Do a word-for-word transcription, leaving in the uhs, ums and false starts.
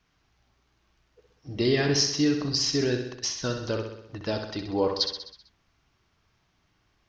They are still considered standard didactic works.